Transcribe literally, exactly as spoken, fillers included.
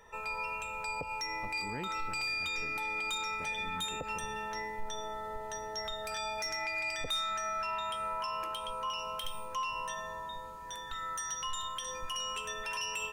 A great song, I think, that lends itself.